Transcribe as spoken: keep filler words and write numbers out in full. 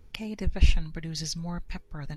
K division produces more pepper than